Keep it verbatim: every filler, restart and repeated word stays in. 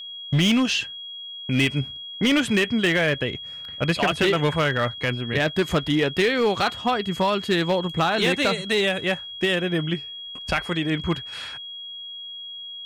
minus nitten. Minus nitten ligger jeg i dag. Og det skal jeg fortælle dig, hvorfor jeg gør, ganske mere. Ja, det er fordi, at det er jo ret højt i forhold til, hvor du plejer at ja, ligge det, det er, ja, det er det nemlig. Tak for dit input.